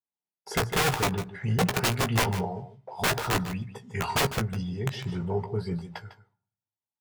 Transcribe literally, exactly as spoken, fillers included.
Cette œuvre est depuis régulièrement retraduite et republiée chez de nombreux éditeurs.